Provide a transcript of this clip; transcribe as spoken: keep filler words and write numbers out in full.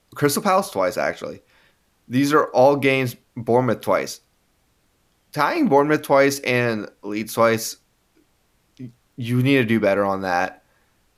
Crystal Palace twice, actually. These are all games. Bournemouth twice. Tying Bournemouth twice and Leeds twice, you need to do better on that.